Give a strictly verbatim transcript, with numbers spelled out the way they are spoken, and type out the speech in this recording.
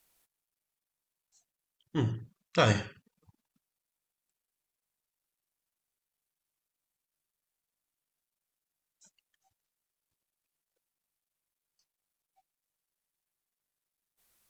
Mm, dai,